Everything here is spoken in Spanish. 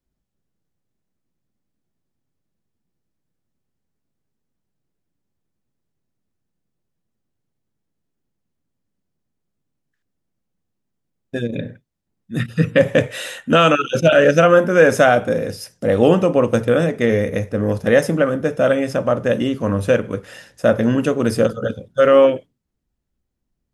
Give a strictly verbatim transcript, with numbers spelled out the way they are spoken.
Eh, No, no, o sea, yo solamente de, o sea, te pregunto por cuestiones de que este, me gustaría simplemente estar en esa parte de allí y conocer, pues, o sea, tengo mucha curiosidad sobre eso, pero